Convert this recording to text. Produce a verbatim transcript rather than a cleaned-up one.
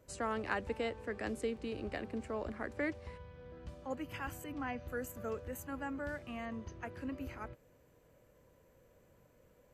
strong advocate for gun safety and gun control in Hartford. I'll be casting my first vote this November, and I couldn't be happier.